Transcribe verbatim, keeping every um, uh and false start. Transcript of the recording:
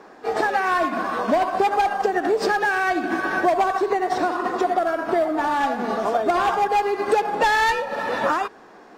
নাই, মধ্যপ্রাচ্যের ভিসা নাই, প্রবাসীদের সাহায্য করার কেউ নাই, মা বোনের ইজ্জত নাই।